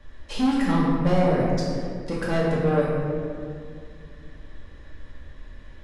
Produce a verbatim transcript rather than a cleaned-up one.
He can't bear it, declared the boy.